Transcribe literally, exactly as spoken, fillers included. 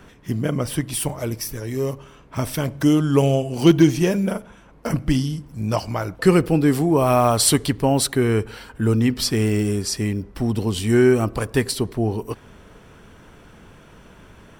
et même à ceux qui sont à l'extérieur, afin que l'on redevienne un pays normal. Que répondez-vous à ceux qui pensent que l'O N I P, c'est, c'est une poudre aux yeux, un prétexte pour...